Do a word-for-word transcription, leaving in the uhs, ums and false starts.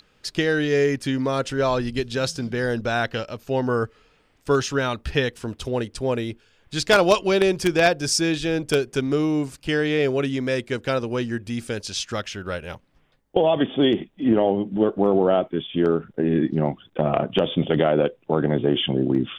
Carrier to Montreal. You get Justin Barron back, a, a former first-round pick from twenty twenty. Just kind of what went into that decision to, to move Carrier, and what do you make of kind of the way your defense is structured right now? Well, obviously, you know, where, where we're at this year, you know, uh, Justin's a guy that organizationally we've